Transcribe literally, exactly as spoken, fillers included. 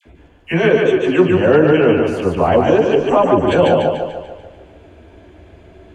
Good. Is your marriage going to survive this? It probably will.